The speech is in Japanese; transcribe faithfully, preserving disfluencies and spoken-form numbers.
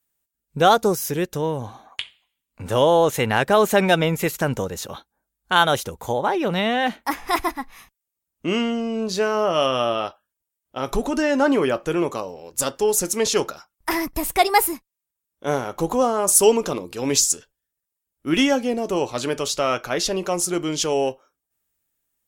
だとすると、どうせ中尾さんが面接担当でしょ。あの人怖いよね。うーん、じゃあ、あ、ここで何をやってるのかをざっと説明しようか。あ、助かります。あ、ここは総務課の業務室。売上などをはじめとした会社に関する文書を